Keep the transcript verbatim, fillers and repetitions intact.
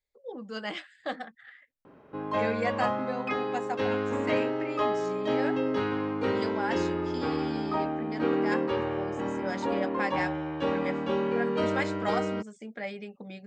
Tudo, né. Eu ia estar com o meu passaporte sempre em dia, e eu acho que em primeiro lugar que fosse, assim, eu acho que eu ia pagar pra minha pra os mais próximos, assim, pra irem comigo